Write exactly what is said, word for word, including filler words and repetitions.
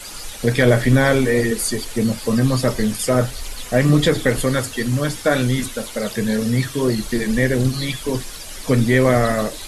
porque a la final, eh, si es que nos ponemos a pensar, hay muchas personas que no están listas para tener un hijo, y tener un hijo conlleva